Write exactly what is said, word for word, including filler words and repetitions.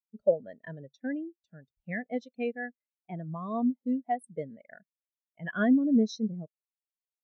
Coleman. I'm an attorney turned parent educator and a mom who has been there. And I'm on a mission to help